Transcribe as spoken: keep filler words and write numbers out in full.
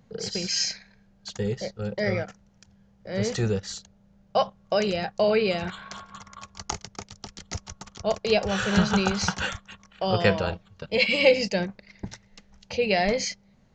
This. Space. Space? There, Wait, there you uh, go. Let's right. do this. Oh, oh yeah, oh yeah. Oh yeah, walking his knees. Oh. Okay, I'm done. done. He's done. Okay, guys.